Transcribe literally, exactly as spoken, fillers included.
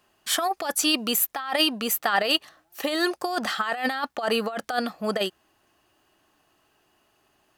वर्षौँपछि बिस्तारै बिस्तारै फिल्मको धारणा परिवर्तन हुँदै